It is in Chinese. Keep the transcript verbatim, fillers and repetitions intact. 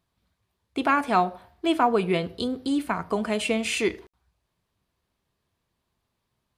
第八条，立法委员应依法公开宣示。